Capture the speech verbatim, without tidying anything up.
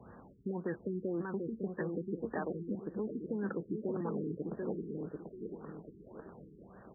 Más de ciento certificados, un registro de monumento.